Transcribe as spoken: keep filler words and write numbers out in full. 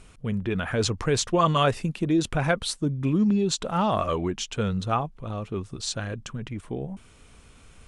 When dinner has oppressed one, I think it is perhaps the gloomiest hour which turns up out of the sad twenty-four.